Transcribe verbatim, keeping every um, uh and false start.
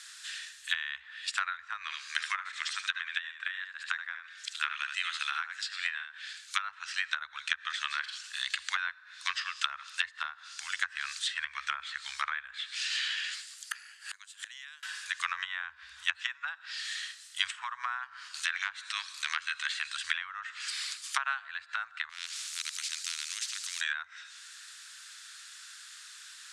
Eh, está realizando mejoras constantemente y entre ellas destacan las relativas a la accesibilidad para facilitar a cualquier persona eh, que pueda consultar esta publicación sin encontrarse con barreras. La Consejería de Economía y Hacienda informa del gasto de más de trescientos mil euros para el stand que va a representar a nuestra comunidad